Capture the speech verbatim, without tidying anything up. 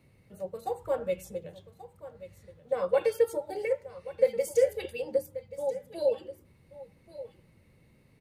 The focus of convex mirror. Now, what is the focal length? The distance between this pole